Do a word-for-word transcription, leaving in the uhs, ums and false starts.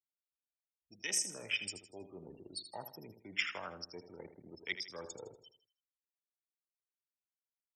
The destinations of pilgrimages often include shrines decorated with ex votos.